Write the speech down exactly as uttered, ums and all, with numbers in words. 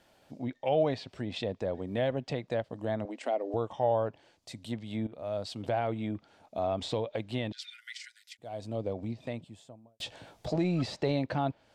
We always appreciate that. We never take that for granted. We try to work hard to give you uh, some value. Um, so again, just want to make sure that you guys know that we thank you so much. Please stay in contact.